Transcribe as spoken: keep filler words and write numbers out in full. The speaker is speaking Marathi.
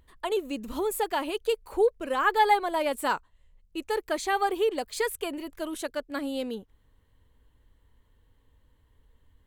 आणि विध्वंसक आहे की खूप राग आलाय मला याचा. इतर कशावरही लक्षच केंद्रित करू शकत नाहीये मी.